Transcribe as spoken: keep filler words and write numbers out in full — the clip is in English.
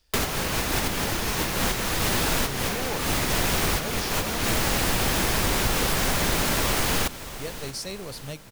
Yet they say to us, make